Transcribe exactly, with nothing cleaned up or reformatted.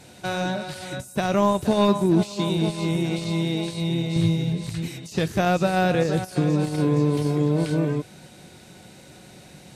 سراپا گوشی چه خبر تو؟